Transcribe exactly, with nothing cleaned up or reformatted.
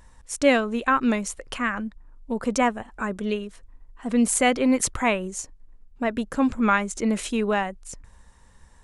Still, the utmost that can, or could ever, I believe, have been said in its praise, might be compromised in a few words.